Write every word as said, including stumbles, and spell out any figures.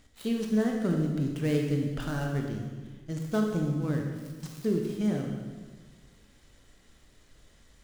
She was not going to be dragged into poverty and something worse to suit him.